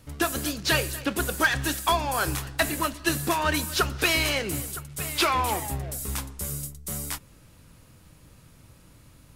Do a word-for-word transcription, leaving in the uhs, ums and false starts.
Tell the D J to put the practice on. Everyone's this party, jump in. Jump.